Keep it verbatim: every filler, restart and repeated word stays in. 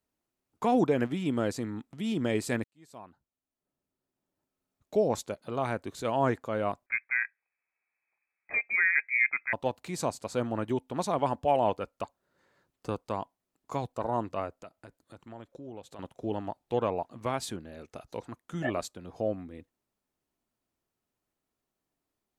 kauden viimeisin, viimeisen kisan kooste-lähetyksen aika ja tuot kisasta semmonen juttu. Mä sain vähän palautetta tota, kautta rantaa, että et, et mä olin kuulostanut kuulemma todella väsyneeltä, että onko mä kyllästynyt hommiin.